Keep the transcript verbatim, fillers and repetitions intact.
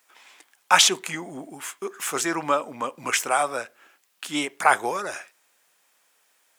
Acham que o, o, fazer uma, uma, uma estrada que é para agora